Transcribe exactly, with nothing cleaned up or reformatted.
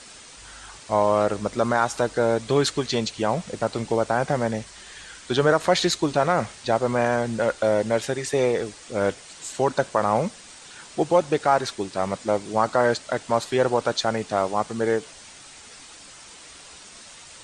और मतलब मैं आज तक दो स्कूल चेंज किया हूँ, इतना तुमको बताया था मैंने। तो जो मेरा फर्स्ट स्कूल था ना, जहाँ पे मैं नर्सरी से फोर्थ तक पढ़ा हूँ, वो बहुत बेकार स्कूल था। मतलब वहाँ का एटमॉस्फेयर बहुत अच्छा नहीं था। वहाँ पे मेरे